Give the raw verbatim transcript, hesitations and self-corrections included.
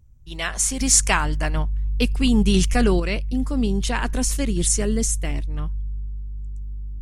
si riscaldano e quindi il calore incomincia a trasferirsi all'esterno.